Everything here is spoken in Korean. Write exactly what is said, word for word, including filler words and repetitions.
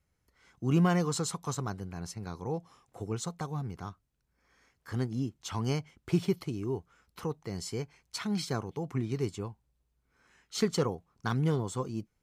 우리만의 것을 섞어서 만든다는 생각으로 곡을 썼다고 합니다. 그는 이 정의 빅히트 이후 트롯 댄스의 창시자로도 불리게 되죠. 실제로 남녀노소 이